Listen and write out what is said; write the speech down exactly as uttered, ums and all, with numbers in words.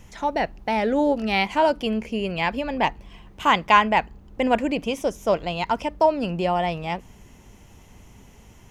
ชอบแบบแปรรูปไงถ้าเรากินคลีนเงี้ยพี่มันแบบผ่านการแบบเป็นวัตถุดิบที่สดๆอะไรเงี้ยเอาแค่ต้มอย่างเดียวอะไรอย่างเงี้ย